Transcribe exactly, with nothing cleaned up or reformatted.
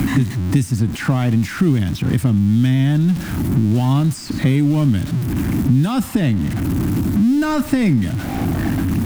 This is a tried and true answer. If a man wants a woman, nothing, nothing